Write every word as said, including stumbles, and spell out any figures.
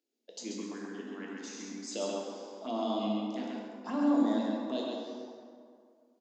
to before you're getting ready to shoot. So, um, yeah, I don't know, man. Like,